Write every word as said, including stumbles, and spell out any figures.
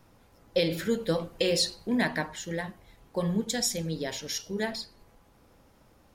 El fruto es una cápsula con muchas semillas oscuras.